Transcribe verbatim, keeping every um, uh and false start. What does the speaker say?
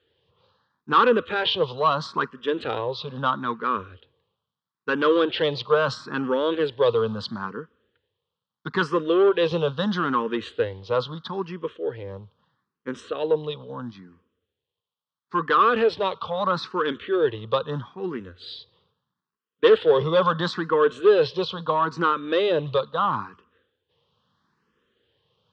Not in a passion of lust like the Gentiles who do not know God. That no one transgress and wrong his brother in this matter. Because the Lord is an avenger in all these things, as we told you beforehand and solemnly warned you. For God has not called us for impurity, but in holiness. Therefore, whoever disregards this disregards not man, but God.